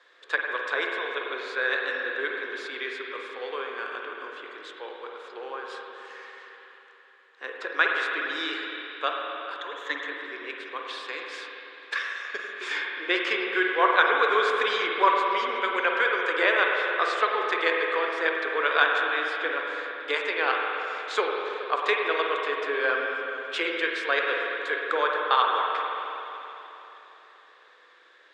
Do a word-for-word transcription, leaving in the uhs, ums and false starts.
particular title that was uh, in the book in the series that we're following. I, I don't know if you can spot what the flaw is. It, it might just be me, but I don't think it really makes much sense. Making good work. I know what those three words mean, but when I put them together, I struggle to get the concept of what it actually is kind of getting at. So, I've taken the liberty to um, change it slightly to God at Work.